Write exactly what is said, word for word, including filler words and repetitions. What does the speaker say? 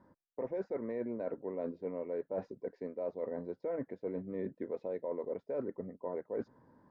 Professor Milner Kullandi sõnul lõi päästjateks siin taas organisatsioonid, kes olid nüüd juba saiga olukorrast teadlikud ning kohalik valitsus